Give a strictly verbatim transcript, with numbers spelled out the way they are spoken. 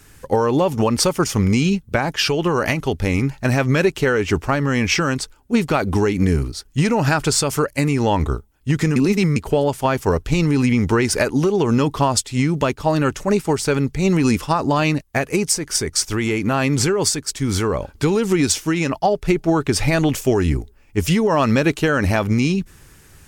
or a loved one suffers from knee, back, shoulder, or ankle pain and have Medicare as your primary insurance, we've got great news. You don't have to suffer any longer. You can immediately qualify for a pain-relieving brace at little or no cost to you by calling our twenty-four seven Pain Relief Hotline at eight six six, three eight nine, zero six two zero. Delivery is free and all paperwork is handled for you. If you are on Medicare and have knee,